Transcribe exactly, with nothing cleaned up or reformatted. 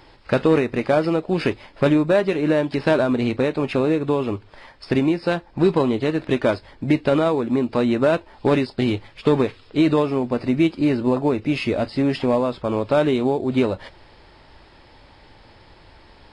которые приказано кушать. Фалюбадир или амтисаль амрихи, поэтому человек должен стремиться выполнить этот приказ. Биттанауль мин таyyибат ва ризқихи, чтобы и должен употребить из благой пищи от Всевышнего Аллаха субхану ва тааля его удела.